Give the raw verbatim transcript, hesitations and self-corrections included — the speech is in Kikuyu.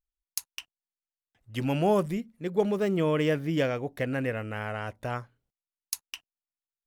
Jumamothi nĩguo mũthenya ũrĩa thiaga gũkenanĩra na arata.